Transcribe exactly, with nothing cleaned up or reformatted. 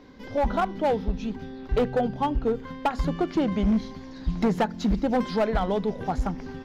Programme-toi aujourd'hui et comprends que parce que tu es béni, tes activités vont toujours aller dans l'ordre croissant.